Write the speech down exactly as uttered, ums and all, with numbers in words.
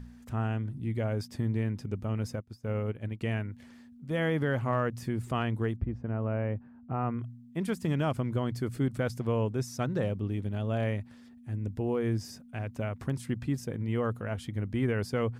time you guys tuned in to the bonus episode. And again, very, very hard to find great pizza in L A. Um, interesting enough, I'm going to a food festival this Sunday, I believe, in L A, and the boys at uh, Prince Street Pizza in New York are actually going to be there. So